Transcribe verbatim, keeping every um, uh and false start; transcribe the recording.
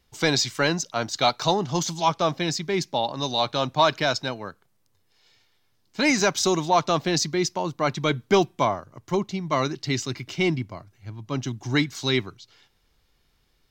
Fantasy friends, I'm Scott Cullen, host of Locked On Fantasy Baseball on the Locked On Podcast Network. Today's episode of Locked On Fantasy Baseball is brought to you by Built Bar, a protein bar that tastes like a candy bar. They have a bunch of great flavors.